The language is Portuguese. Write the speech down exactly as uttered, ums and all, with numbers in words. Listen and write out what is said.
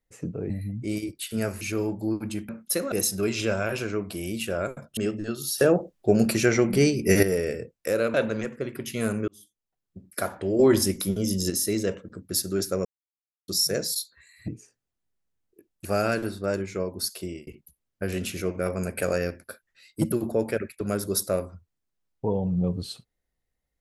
P S dois. Uhum. E tinha jogo de, sei lá, P S dois já, já joguei, já. Meu Deus do céu, como que já joguei? É, era era na minha época ali que eu tinha meus catorze, quinze, dezesseis, época que o P S dois estava sucesso. Isso. Vários, vários jogos que a gente jogava naquela época. E tu, qual que era o que tu mais gostava? Pô, meus.